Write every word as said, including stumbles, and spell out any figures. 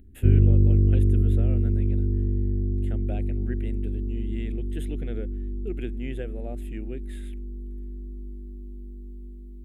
food like, like most of us are, and then they're going to come back and rip into the new year. Look, just looking at a little bit of news over the last few weeks.